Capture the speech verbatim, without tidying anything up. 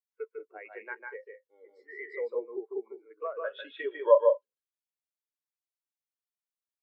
football page, and that's it. It's, it's on all four corners of the globe. Actually, feel rock rock.